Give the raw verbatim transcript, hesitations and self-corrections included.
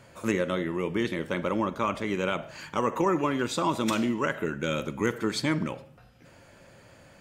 I think I know you're real busy and everything, but I want to call and tell you that I, I recorded one of your songs on my new record, uh, The Grifter's Hymnal.